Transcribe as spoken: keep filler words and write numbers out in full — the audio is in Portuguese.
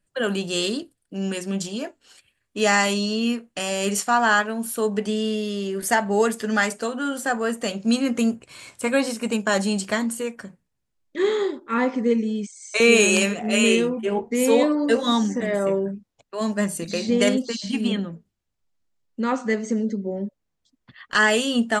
Eu liguei no mesmo dia. E aí, é, eles falaram sobre os sabores e tudo mais. Todos os sabores tem. Menina, tem. Você acredita que tem padinha de carne seca? Ai, que delícia. Ei, ei, ei, Meu eu sou. Deus Eu do amo carne seca. céu. Eu amo carne seca. Deve ser Gente, divino. nossa, deve ser muito bom. Aí, então.